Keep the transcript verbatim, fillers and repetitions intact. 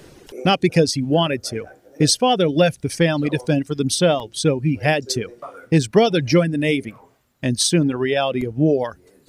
Not because he wanted to. His father left the family to fend for themselves, so he had to. His brother joined the Navy, and soon the reality of war